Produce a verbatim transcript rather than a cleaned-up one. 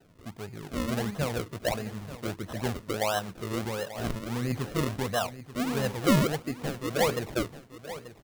people who, you know, you tell local bodies if it's against the law and it's illegal, and, and then you can sort of give out. For example, what's the extent of the